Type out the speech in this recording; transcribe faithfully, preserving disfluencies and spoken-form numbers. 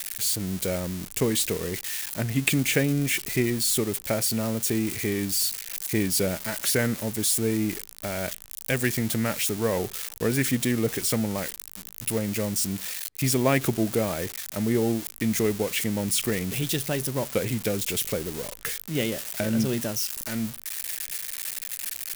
and um, Toy Story, and he can change his sort of personality, his his uh, accent, obviously, uh, everything to match the role. Whereas if you do look at someone like Dwayne Johnson, he's a likeable guy, and we all enjoy watching him on screen. He just plays The Rock. But he does just play The Rock. Yeah, yeah, and, that's all he does. And